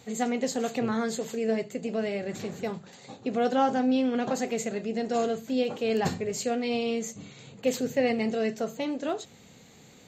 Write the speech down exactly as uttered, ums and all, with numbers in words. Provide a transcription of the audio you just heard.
precisamente son los que más han sufrido este tipo de restricción. Y por otro lado también una cosa que se repite en todos los C I E es que las agresiones que suceden dentro de estos centros